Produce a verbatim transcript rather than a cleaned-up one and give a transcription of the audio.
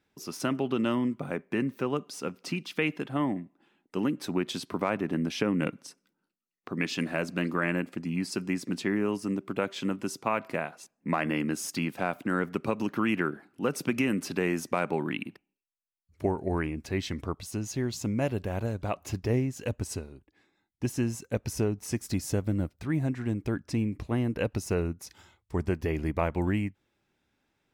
was assembled and owned by Ben Phillips of Teach Faith at Home, the link to which is provided in the show notes. Permission has been granted for the use of these materials in the production of this podcast. My name is Steve Hafner of The Public Reader. Let's begin today's Bible read. For orientation purposes, here's some metadata about today's episode. This is episode sixty-seven of three hundred thirteen planned episodes for the Daily Bible Read.